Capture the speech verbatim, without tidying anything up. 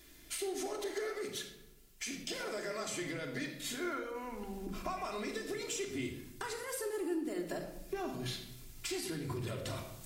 sunt foarte grăbiți. Și chiar dacă n-aș fi grăbit, am anumite principii. Aș vrea să merg în Delta. Ia vezi, ce-ți veni cu Delta?